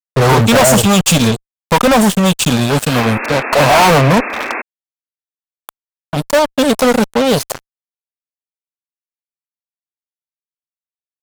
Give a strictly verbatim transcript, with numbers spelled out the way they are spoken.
¿Por qué no funcionó en Chile? ¿Por qué no funcionó en Chile el ocho noventa? Cagado, ¿no? Ahí está, ahí está la respuesta.